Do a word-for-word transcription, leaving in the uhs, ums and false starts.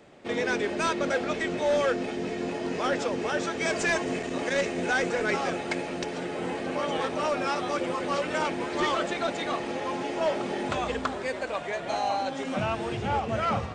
If not, but I'm looking for Marshall. Marshall gets it. Okay, Elijah right there. Chico, Chico, Chico. Get, get the, get the,